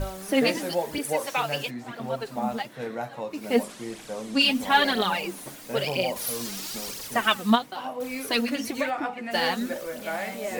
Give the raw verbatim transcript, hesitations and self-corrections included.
So this, so what, this is about the internal mother complex, because we internalise what it is to have a mother. So we need to reckon with them. Yeah.